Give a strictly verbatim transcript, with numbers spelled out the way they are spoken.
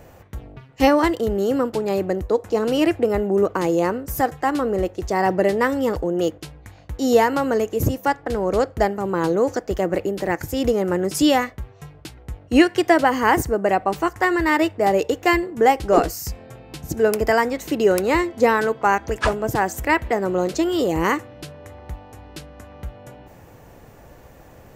Hewan ini mempunyai bentuk yang mirip dengan bulu ayam serta memiliki cara berenang yang unik. Ia memiliki sifat penurut dan pemalu ketika berinteraksi dengan manusia. Yuk kita bahas beberapa fakta menarik dari ikan black ghost. Sebelum kita lanjut videonya, jangan lupa klik tombol subscribe dan tombol loncengnya ya.